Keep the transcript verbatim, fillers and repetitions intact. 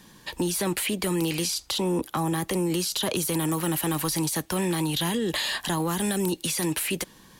Misy ampifidy amin'ny lisitra ao anatin'ny lisitra izay nanaovana fanavaozana isa-taona na ny R A L raha oharina amin'ny isan'ny mpifidy